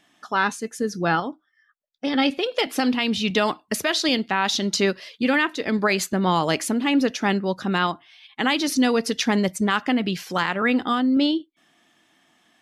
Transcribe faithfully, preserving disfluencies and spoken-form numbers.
classics as well. And I think that sometimes you don't, especially in fashion too, you don't have to embrace them all. Like sometimes a trend will come out and I just know it's a trend that's not going to be flattering on me.